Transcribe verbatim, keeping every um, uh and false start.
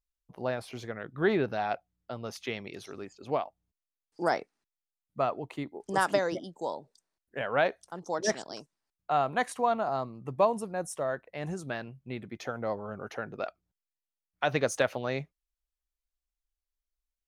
the Lannisters are going to agree to that unless Jaime is released as well. Right. But we'll keep... Not keep very going. Equal. Yeah, right? Unfortunately. Next, um, next one, um, the bones of Ned Stark and his men need to be turned over and returned to them. I think that's definitely